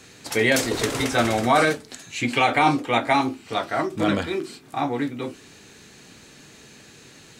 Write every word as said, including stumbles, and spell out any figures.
Speriați, certița ne omoară și clacam, clacam, clacam, până când am vorbit cu doctor.